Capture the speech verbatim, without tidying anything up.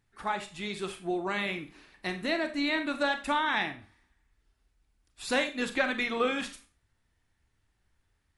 Christ Jesus will reign. And then at the end of that time, Satan is going to be loosed